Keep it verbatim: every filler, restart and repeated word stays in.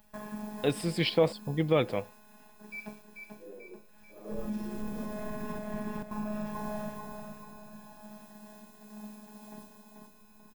Es ist die Straße von Gibraltar.